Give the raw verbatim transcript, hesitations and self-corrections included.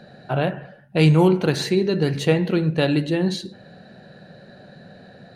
È inoltre sede del Centro Intelligence